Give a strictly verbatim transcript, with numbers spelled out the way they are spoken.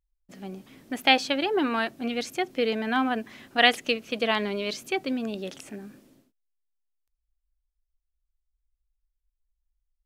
В настоящее время мой университет переименован в Уральский федеральный университет имени Ельцина.